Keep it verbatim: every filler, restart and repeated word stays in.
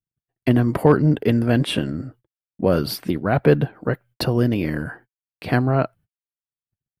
An important invention was the rapid rectilinear camera.